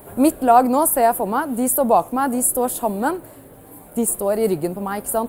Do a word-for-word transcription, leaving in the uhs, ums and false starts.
Mitt lag nå ser jeg for meg, de står bak meg, de står sammen, de står i ryggen på meg, ikke sant?